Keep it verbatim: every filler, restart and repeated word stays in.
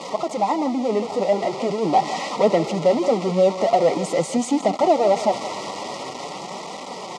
الطاقة العالمية للقرآن الكريم وتنفيذا لتوجيهات الرئيس السيسي، تقرر وفق